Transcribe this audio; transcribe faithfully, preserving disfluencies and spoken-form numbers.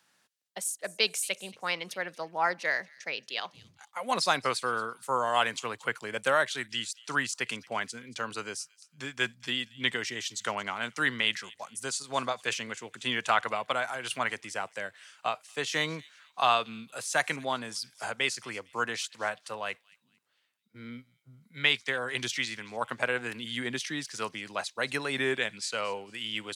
a, a big sticking point in sort of the larger trade deal? I want to signpost for, for our audience really quickly that there are actually these three sticking points in, in terms of this the, the the negotiations going on, and three major ones. This is one about fishing, which we'll continue to talk about, but I, I just want to get these out there. Uh, fishing. Um, a second one is uh, basically a British threat to like m- make their industries even more competitive than E U industries because they'll be less regulated, and so the E U is